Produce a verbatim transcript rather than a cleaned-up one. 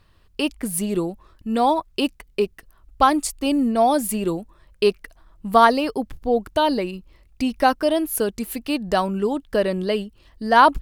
ਇੱਕ ਜ਼ੀਰੋ ਨੌਂ ਇੱਕ ਇੱਕ ਪੰਜ ਤਿੰਨ ਨੌਂ ਜ਼ੀਰੋ ਇੱਕ ਵਾਲੇ ਉਪਭੋਗਤਾ ਲਈ ਟੀਕਾਕਰਨ ਸਰਟੀਫਿਕੇਟ ਡਾਊਨਲੋਡ ਕਰਨ ਲਈ